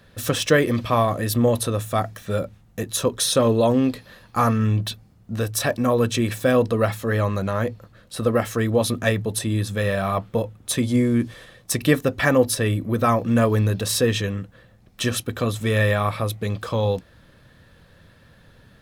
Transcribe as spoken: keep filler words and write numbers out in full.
The frustrating part is more to the fact that it took so long and the technology failed the referee on the night, so the referee wasn't able to use V A R, but to use, to give the penalty without knowing the decision just because V A R has been called.